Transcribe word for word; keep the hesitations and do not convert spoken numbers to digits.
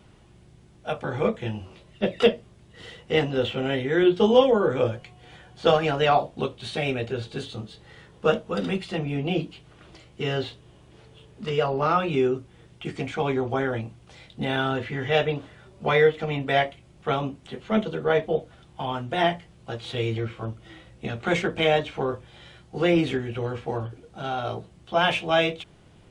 upper hook, and and this one right here is the lower hook. So, you know, they all look the same at this distance. But what makes them unique is they allow you to control your wiring. Now, if you're having wires coming back from the front of the rifle on back, let's say they're from, you know, pressure pads for lasers or for uh, flashlights,